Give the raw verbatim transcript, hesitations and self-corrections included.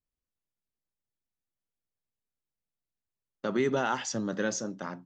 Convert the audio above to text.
طب ايه بقى احسن مدرسة انت